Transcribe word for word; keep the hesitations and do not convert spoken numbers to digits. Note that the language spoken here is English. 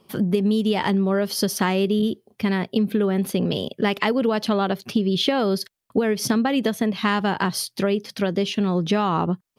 the media and more of society kind of influencing me. Like I would watch a lot of T V shows where if somebody doesn't have a, a straight traditional job,